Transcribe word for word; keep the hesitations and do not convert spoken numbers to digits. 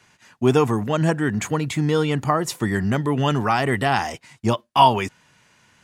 With over one hundred twenty-two million parts for your number one ride or die, you'll always